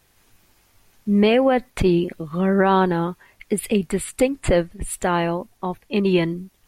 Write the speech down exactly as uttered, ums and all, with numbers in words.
Mewati Gharana is a distinctive style of Indian